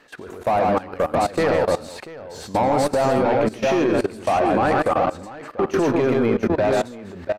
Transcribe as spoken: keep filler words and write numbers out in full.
with five micron scales. Smallest value I can choose is five microns, which will give me the best